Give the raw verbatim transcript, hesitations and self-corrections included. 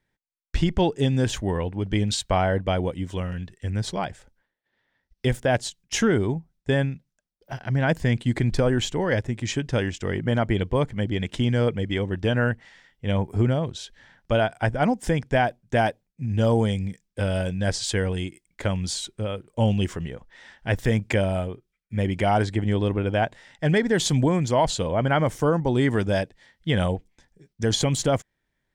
people in this world would be inspired by what you've learned in this life. If that's true, then, I mean, I think you can tell your story. I think you should tell your story. It may not be in a book. It may be in a keynote, maybe over dinner. You know, who knows? But I, I don't think that that knowing uh, necessarily comes uh, only from you. I think uh, maybe God has given you a little bit of that. And maybe there's some wounds also. I mean, I'm a firm believer that, you know, there's some stuff